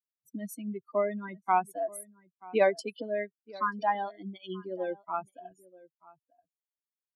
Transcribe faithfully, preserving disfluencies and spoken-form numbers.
It's missing the coronoid process, the articular, condyle, and the angular process.